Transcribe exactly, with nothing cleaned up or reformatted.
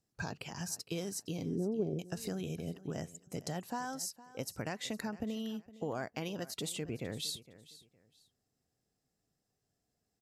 podcast is in no way affiliated with the Dead Files, its production company, or any of its distributors.